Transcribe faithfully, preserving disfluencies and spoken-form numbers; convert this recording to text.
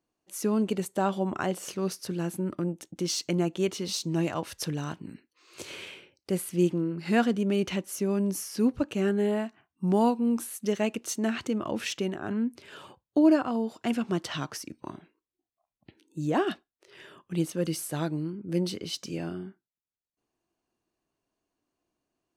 geht es darum, alles loszulassen und dich energetisch neu aufzuladen. Deswegen höre die Meditation super gerne morgens direkt nach dem Aufstehen an oder auch einfach mal tagsüber. Ja, und jetzt würde ich sagen, wünsche ich dir